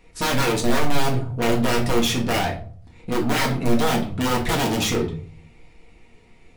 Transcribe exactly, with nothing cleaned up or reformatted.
So there is no need why Dante should die. It would, indeed, be a pity he should.